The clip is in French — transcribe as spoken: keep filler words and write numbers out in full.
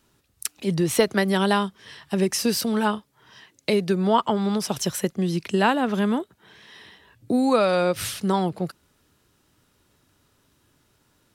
et de cette manière-là, avec ce son-là, et de moi, en mon nom, sortir cette musique-là, là, vraiment, ou, euh, pff, non, concrètement,